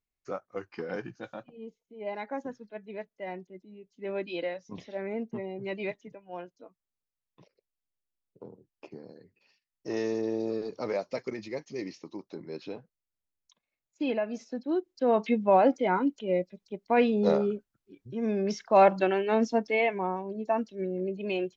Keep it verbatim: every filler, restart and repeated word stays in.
Ok. Sì, sì, è una cosa super divertente, ti, ti devo dire, sinceramente mi ha divertito molto. Ok. E, vabbè, Attacco dei Giganti l'hai visto tutto invece? Sì, l'ho visto tutto più volte anche perché Ah, poi io mi scordo, non, non so te, ma ogni tanto mi, mi dimentico.